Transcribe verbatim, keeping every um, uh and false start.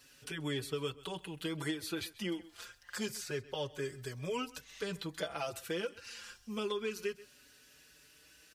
Trebuie să văd totul, trebuie să știu cât se poate de mult, pentru că altfel mă lovesc de